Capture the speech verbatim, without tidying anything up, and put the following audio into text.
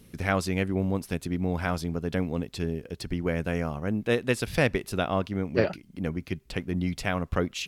With housing, everyone wants there to be more housing, but they don't want it to uh, to be where they are. And there, there's a fair bit to that argument. Where, yeah. You know, we could take the Newtown approach